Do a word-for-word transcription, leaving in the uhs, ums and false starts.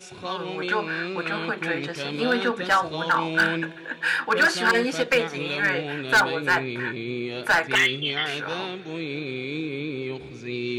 我就我就会追这些，因为就比较无脑。我就喜欢一些背景音乐，在我在在改的时候。